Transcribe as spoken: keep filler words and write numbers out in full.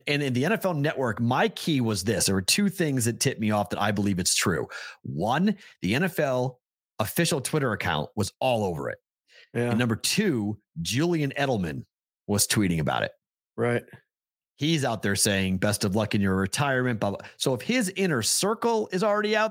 And in the N F L Network, my key was this. There were two things that tipped me off that I believe it's true. One, the N F L official Twitter account was all over it. Yeah. And number two, Julian Edelman was tweeting about it. Right. He's out there saying, best of luck in your retirement. Blah, blah. So if his inner circle is already out